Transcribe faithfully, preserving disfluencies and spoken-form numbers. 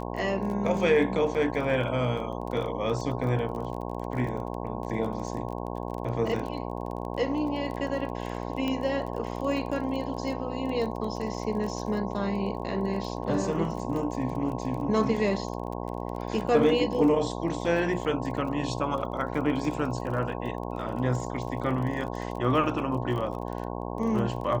Um... Qual foi, qual foi a cadeira, a, a sua cadeira mais preferida, digamos assim, a fazer? A minha, a minha cadeira preferida foi Economia do Desenvolvimento. Não sei se ainda se mantém nesta... Essa não, não tive, não tive. Não, não tive. Tiveste? Economia Também, do... O nosso curso era diferente, de Economia e Gestão, há cadeiras diferentes, se calhar, nesse curso de Economia. Eu agora estou numa privada, hum. mas há